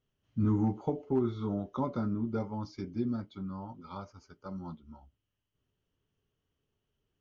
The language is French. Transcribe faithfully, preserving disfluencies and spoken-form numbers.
Nous vous proposons quant à nous d'avancer dès maintenant grâce à cet amendement.